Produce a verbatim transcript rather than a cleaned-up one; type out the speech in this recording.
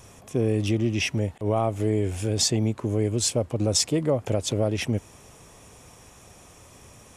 Dzieliliśmy ławy w Sejmiku Województwa Podlaskiego, pracowaliśmy